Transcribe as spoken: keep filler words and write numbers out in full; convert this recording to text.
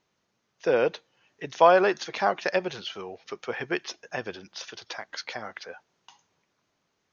Third, it violates the character evidence rule that prohibits evidence that attacks character.